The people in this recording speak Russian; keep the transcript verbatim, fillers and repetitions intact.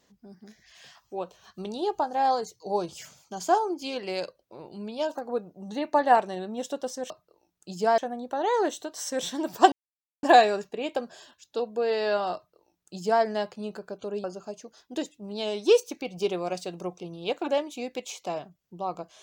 Угу. Вот. Мне понравилось... Ой, на самом деле, у меня как бы две полярные. Мне что-то совершенно идеально не понравилось, что-то совершенно понравилось. При этом, чтобы идеальная книга, которую я захочу... Ну, то есть, у меня есть теперь «Дерево растет в Бруклине», я когда-нибудь ее перечитаю. Благо.